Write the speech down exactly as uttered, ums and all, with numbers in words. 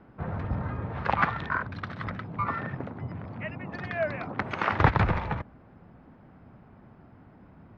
Enemies in the area!